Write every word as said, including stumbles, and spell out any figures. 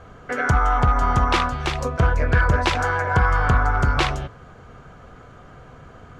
Otra que me abrazara.